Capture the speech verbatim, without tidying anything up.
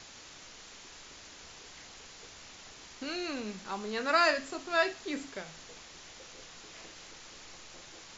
Хм, а мне нравится твоя киска.